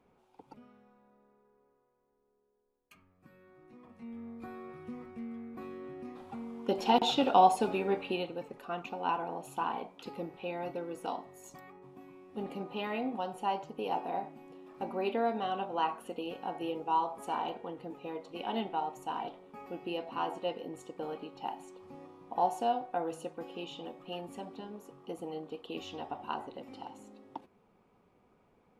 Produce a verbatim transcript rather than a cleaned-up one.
The test should also be repeated with the contralateral side to compare the results. When comparing one side to the other, a greater amount of laxity of the involved side when compared to the uninvolved side would be a positive instability test. Also, a reciprocation of pain symptoms is an indication of a positive test.